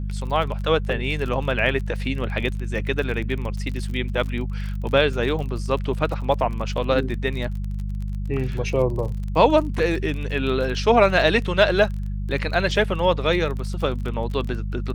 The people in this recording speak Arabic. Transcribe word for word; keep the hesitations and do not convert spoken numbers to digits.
صناع المحتوى التانيين اللي هم العيال التافهين والحاجات اللي زي كده اللي راكبين مرسيدس وبي ام دبليو وبقى زيهم بالظبط وفتح مطعم ما شاء الله قد الدنيا. امم ما شاء الله. فهو انت الشهرة نقلته نقلة، لكن انا شايف ان هو اتغير بصفة بموضوع